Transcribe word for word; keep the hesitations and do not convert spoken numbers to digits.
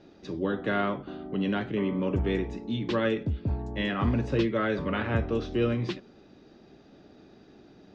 to work out, when you're not going to be motivated to eat right. And I'm going to tell you guys, when I had those feelings,